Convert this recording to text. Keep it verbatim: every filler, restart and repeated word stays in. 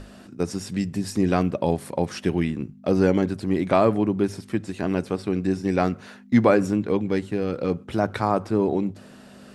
das ist wie Disneyland auf, auf Steroiden. Also er meinte zu mir, egal wo du bist, es fühlt sich an, als was du in Disneyland. Überall sind irgendwelche äh, Plakate und